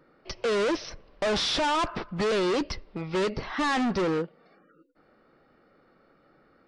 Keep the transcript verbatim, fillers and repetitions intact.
It is a sharp blade with handle.